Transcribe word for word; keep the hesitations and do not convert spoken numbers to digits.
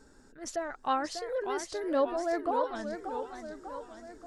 Mister Arson or Mister Noble or Gold?